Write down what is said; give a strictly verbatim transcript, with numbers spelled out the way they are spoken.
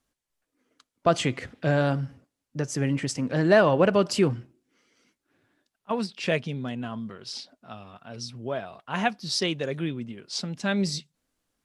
Patrick, uh, that's very interesting. Uh, Leo, what about you? I was checking my numbers uh, as well. I have to say that I agree with you. Sometimes